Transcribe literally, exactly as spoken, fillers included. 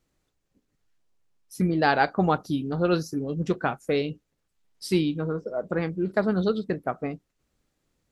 Similar a como aquí, nosotros distribuimos mucho café. Sí, nosotros, por ejemplo, el caso de nosotros que el café.